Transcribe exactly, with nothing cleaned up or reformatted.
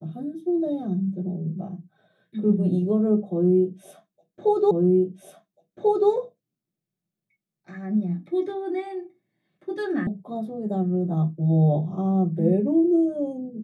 한 손에 안 들어온다. 그리고 음. 이거를 거의 포도 거의 포도? 아니야. 포도는 포도는 아 과 소리 다르다고. 아 음. 메론은